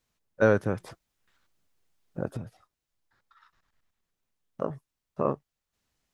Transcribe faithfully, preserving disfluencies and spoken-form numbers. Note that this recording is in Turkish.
Evet, evet. Evet, evet. Tamam. Tamam.